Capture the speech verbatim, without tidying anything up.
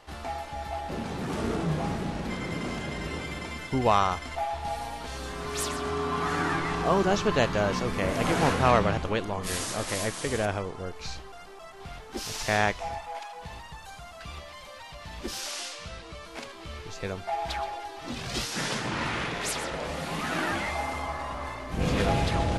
Hoo-wah. Oh, that's what that does. Okay, I get more power, but I have to wait longer. Okay, I figured out how it works. Attack. Just hit him. Just hit him.